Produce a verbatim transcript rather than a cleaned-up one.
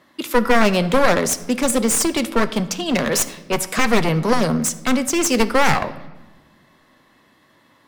For growing indoors, because it is suited for containers, it's covered in blooms, and it's easy to grow.